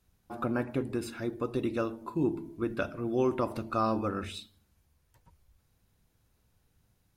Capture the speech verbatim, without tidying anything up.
I have connected this hypothetical coup with the revolt of the carvers.